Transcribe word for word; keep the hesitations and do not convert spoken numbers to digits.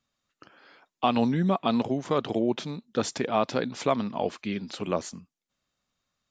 Anonyme Anrufer drohten, das Theater in Flammen aufgehen zu lassen.